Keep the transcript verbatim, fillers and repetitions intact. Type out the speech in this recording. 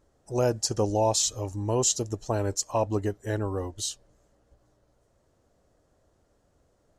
led to the loss of most of the planet's obligate anaerobes.